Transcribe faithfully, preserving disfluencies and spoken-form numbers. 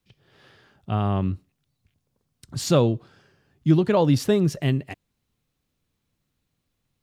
Um, so you look at all these things, and